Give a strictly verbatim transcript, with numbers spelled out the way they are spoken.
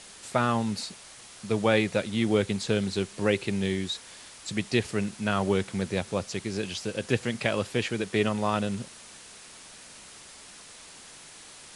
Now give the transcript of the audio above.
found the way that you work in terms of breaking news to be different now working with The Athletic? Is it just a different kettle of fish with it being online? And